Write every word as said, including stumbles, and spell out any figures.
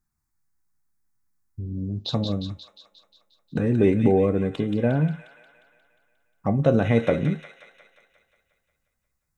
Ừ, xong rồi để luyện bùa rồi này kia gì đó. Ổng tên là Hai Tửng.